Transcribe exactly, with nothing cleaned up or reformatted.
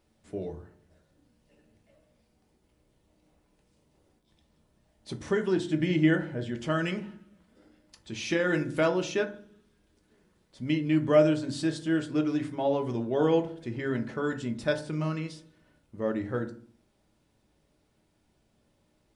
four. It's a privilege to be here as you're turning, to share in fellowship, to meet new brothers and sisters literally from all over the world, to hear encouraging testimonies. We've already heard